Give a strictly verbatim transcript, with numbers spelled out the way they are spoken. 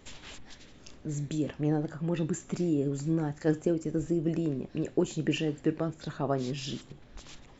сбер, мне надо как можно быстрее узнать как сделать это заявление. Меня очень обижает Сбербанк страхование жизни.